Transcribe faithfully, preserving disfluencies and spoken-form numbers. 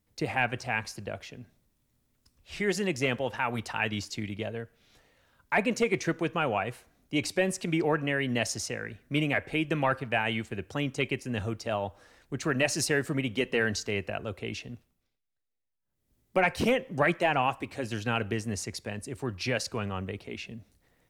to have a tax deduction. Here's an example of how we tie these two together. I can take a trip with my wife. The expense can be ordinary necessary, meaning I paid the market value for the plane tickets and the hotel, which were necessary for me to get there and stay at that location. But I can't write that off because there's not a business expense if we're just going on vacation.